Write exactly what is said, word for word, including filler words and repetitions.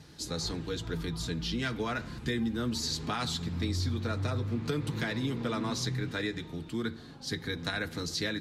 Estação com o ex-prefeito Santin. Agora terminamos esse espaço que tem sido tratado com tanto carinho pela nossa Secretaria de Cultura, secretária Franciele